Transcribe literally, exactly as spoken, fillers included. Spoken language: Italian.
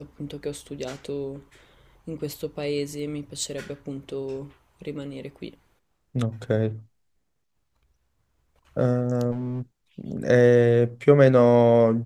appunto che ho studiato in questo paese, mi piacerebbe appunto rimanere qui. Ok. Ehm, e più o meno